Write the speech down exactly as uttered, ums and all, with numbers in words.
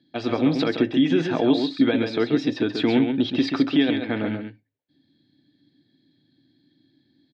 Also warum sollte dieses Haus über eine solche Situation nicht diskutieren können?